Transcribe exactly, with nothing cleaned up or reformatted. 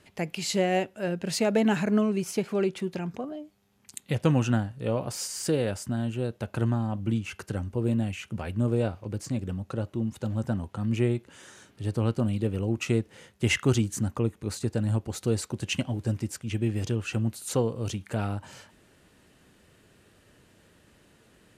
Takže prosím, aby nahrnul víc těch voličů Trumpovi? Je to možné, jo. Asi je jasné, že Tucker má blíž k Trumpovi než k Bidenovi a obecně k demokratům v tenhle ten okamžik, takže tohle to nejde vyloučit. Těžko říct, nakolik prostě ten jeho postoj je skutečně autentický, že by věřil všemu, co říká.